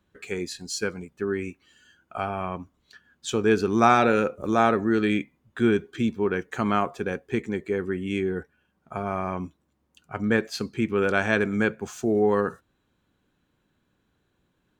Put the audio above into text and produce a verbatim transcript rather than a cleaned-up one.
case in seventy-three. Um, so there's a lot of a lot of really good people that come out to that picnic every year. Um, I've met some people that I hadn't met before.